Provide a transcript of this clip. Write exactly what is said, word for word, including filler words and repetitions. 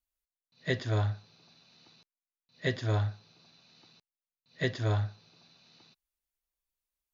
etwa, etwa, etwa.